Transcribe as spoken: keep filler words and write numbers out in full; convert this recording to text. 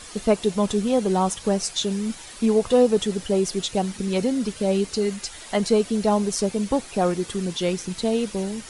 Affected not to hear the last question, he walked over to the place which Campany had indicated, and taking down the second book carried it to an adjacent table.